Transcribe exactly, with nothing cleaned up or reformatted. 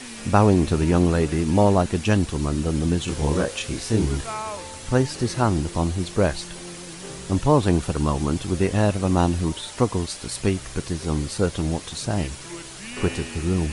bowing to the young lady more like a gentleman than the miserable wretch he seemed, placed his hand upon his breast, and pausing for a moment with the air of a man who struggles to speak but is uncertain what to say, quitted the room.